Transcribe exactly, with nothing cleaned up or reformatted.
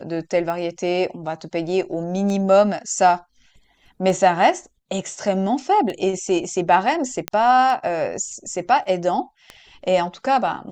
de telle variété, on va te payer au minimum ça. Mais ça reste extrêmement faible et ces, ces barèmes, c'est pas, euh, c- c'est pas aidant. Et en tout cas, bah,